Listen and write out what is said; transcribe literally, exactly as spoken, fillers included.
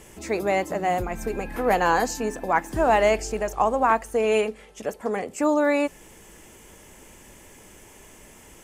treatments. And then my sweet mate Corinna, she's a wax poetic. She does all the waxing. She does permanent jewelry.